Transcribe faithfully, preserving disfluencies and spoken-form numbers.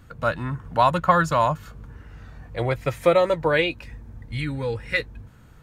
button while the car's off, and with the foot on the brake, you will hit